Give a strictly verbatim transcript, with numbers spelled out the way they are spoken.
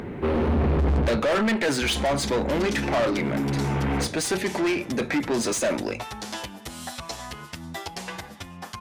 The government is responsible only to Parliament, specifically the People's Assembly.